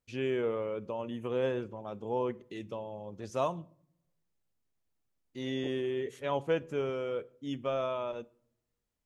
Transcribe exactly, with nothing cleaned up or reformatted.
euh, dans l'ivresse, dans la drogue et dans des armes. Et, et en fait, euh, il va